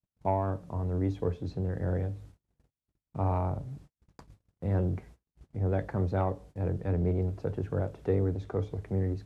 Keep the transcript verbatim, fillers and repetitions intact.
are on the resources in their areas. Uh, and you know, that comes out at a, at a meeting such as we're at today, where this Coastal Communities